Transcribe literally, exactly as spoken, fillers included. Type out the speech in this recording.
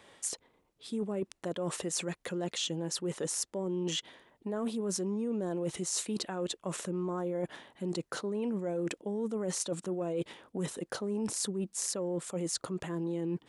He wiped that off his recollection as with a sponge. Now he was a new man with his feet out of the mire and a clean road all the rest of the way, with a clean, sweet soul for his companion.